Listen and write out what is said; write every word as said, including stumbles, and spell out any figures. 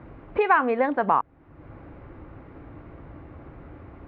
พี่บางมีเรื่องจะบอก